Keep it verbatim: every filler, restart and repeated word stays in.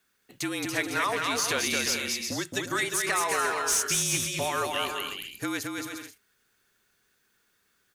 Doing technology studies with the great scholar Steve Barley, who is who is